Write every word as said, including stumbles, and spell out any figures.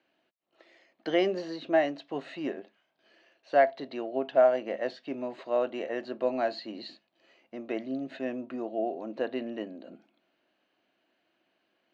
»Drehen Sie sich mal ins Profil«, sagte die rothaarige Eskimo-Frau, die Else Bongers hieß, im Berlin-Filmbüro Unter den Linden.